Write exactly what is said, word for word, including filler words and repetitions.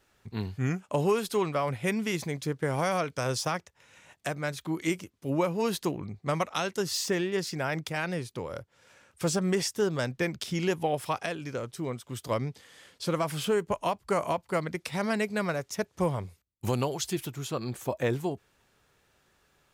Mm. Mm. Og hovedstolen var jo en henvisning til Per Højholt, der havde sagt, at man skulle ikke bruge af hovedstolen. Man måtte aldrig sælge sin egen kernehistorie. For så mistede man den kilde, hvorfra al litteraturen skulle strømme. Så der var forsøg på opgør, opgør, men det kan man ikke, når man er tæt på ham. Hvornår stifter du sådan for alvor